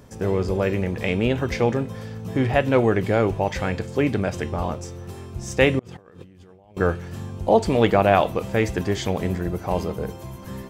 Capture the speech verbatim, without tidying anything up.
There was a lady named Amy and her children who had nowhere to go while trying to flee domestic violence, stayed with her abuser longer, ultimately got out but faced additional injury because of it.